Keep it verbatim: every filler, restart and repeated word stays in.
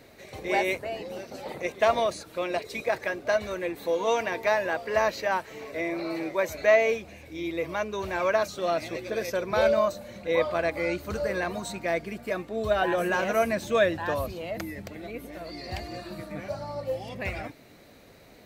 Eh, estamos con las chicas cantando en el fogón acá en la playa en West Bay y les mando un abrazo a sus tres hermanos eh, para que disfruten la música de Cristian Puga, Los Ladrones Sueltos. Así es. Listo, gracias. Bueno.